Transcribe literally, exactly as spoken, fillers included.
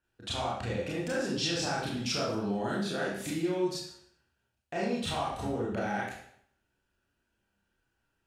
top pick. And it doesn't just have to be Trevor Lawrence, right? Fields, any top quarterback.